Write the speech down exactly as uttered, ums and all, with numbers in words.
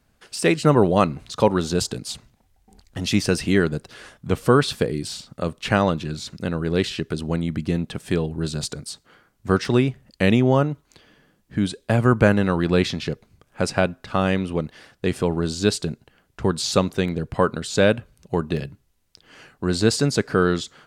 Stage number one, it's called resistance. And she says here that the first phase of challenges in a relationship is when you begin to feel resistance. Virtually anyone who's ever been in a relationship has had times when they feel resistant towards something their partner said or did. Resistance occurs